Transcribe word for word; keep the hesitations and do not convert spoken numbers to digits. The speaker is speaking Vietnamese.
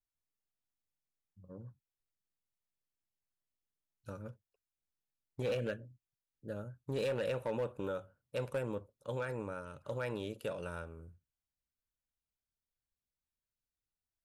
Đó. Đó. Như em là đó, như em là em có một ờ, em quen một ông anh mà ông anh ấy kiểu là